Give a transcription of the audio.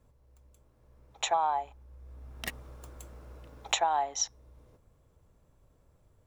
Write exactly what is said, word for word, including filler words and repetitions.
Try. Tries.